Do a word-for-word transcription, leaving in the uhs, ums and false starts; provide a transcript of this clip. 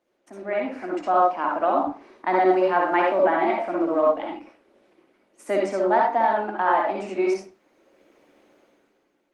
Brink from twelve Capital, and then we have Michael Bennett from the World Bank. So to let them uh, introduce